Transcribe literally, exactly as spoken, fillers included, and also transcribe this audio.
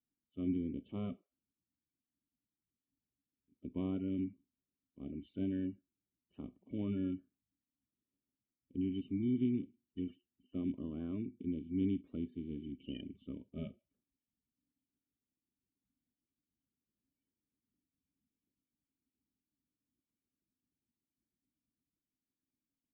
So I'm doing the top, the bottom, bottom center, top corner, and you're just moving your thumb around in as many places as you can. So up,